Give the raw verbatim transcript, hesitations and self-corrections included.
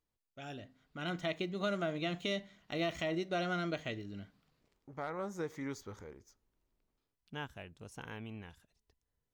بله، منم تاکید میکنم و میگم که اگر خریدید برای منم بخرید دونه. برای من زفیروس بخرید. نخرید، واسه امین نخرید.